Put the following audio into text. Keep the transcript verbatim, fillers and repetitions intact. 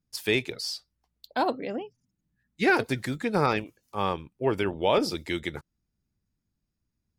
Vegas. Oh, really? Yeah, the Guggenheim, um, or there was a Guggenheim